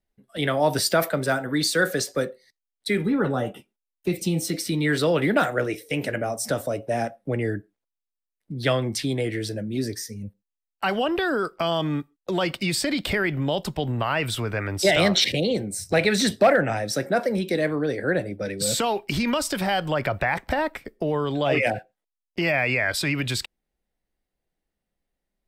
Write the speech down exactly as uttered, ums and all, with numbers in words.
you know, all the stuff comes out and resurfaced. But dude, we were like fifteen, sixteen years old. You're not really thinking about stuff like that when you're young teenagers in a music scene. I wonder, um, like you said, he carried multiple knives with him and yeah, stuff. Yeah, and chains. Like it was just butter knives, like nothing he could ever really hurt anybody with. So he must have had like a backpack or like, oh, yeah. yeah, yeah. So he would just